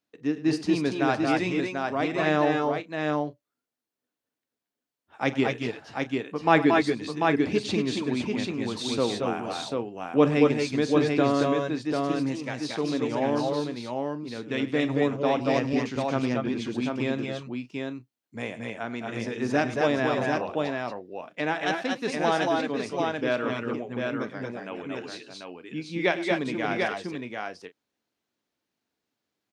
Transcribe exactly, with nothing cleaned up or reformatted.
This, this, this team is not hitting, hitting not right, hitting now, now. Right now. I get, I get it. I get it. But my goodness, my goodness, but my goodness, pitching, pitching, this pitching was so loud. So loud. What Hagen Smith has done, has done, has got so many arms, so many arms. You know, Dave Van Horn thought he had pitchers coming into this weekend. This weekend. Man, man, I mean, I mean is, is that playing out? Is that playing out or what? And I, and I think this lineup is going to get better and better. I know it is. I know it is. You got too many guys. You got too many guys there.